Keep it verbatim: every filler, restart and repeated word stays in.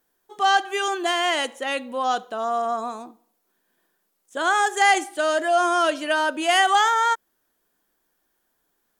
Под вінець бота, co ześ co roź robiła.